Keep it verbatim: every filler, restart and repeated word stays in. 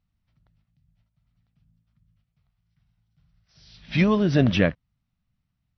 Fuel is injected.